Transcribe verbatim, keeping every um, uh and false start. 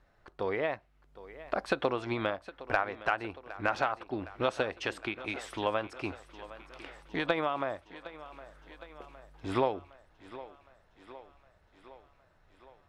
Kto je? Tak se to dozvíme právě tady, na řádku, zase česky i slovensky. Takže tady máme zlou.